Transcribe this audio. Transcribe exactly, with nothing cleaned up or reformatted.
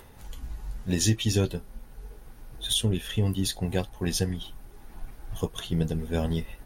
Les épisodes ! Ce sont les friandises qu'on garde pour les amis, reprit madame Vernier.